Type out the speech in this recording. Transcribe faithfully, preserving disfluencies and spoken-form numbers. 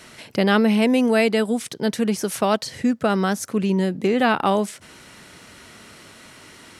Der Name Hemingway, der ruft natürlich sofort hypermaskuline Bilder auf.